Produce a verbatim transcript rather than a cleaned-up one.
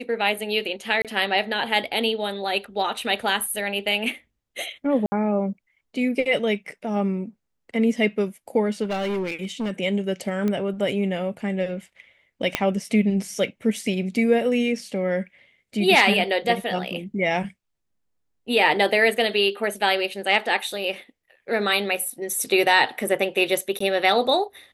supervising you the entire time. I have not had anyone like watch my classes or anything. Oh, wow. Do you get like um any type of course evaluation at the end of the term that would let you know kind of like how the students like perceived you at least, or do you just Yeah, kind yeah, of no, based off of, definitely. yeah. Yeah, no, there is going to be course evaluations. I have to actually remind my students to do that because I think they just became available.